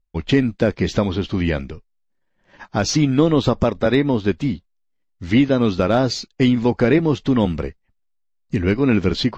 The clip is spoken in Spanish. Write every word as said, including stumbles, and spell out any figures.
ochenta que estamos estudiando. Así no nos apartaremos de ti. Vida nos darás e invocaremos tu nombre. Y luego en el versículo